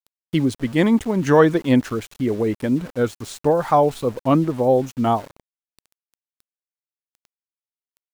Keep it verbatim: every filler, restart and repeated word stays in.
He was beginning to enjoy the interest he awakened as the storehouse of undivulged knowledge.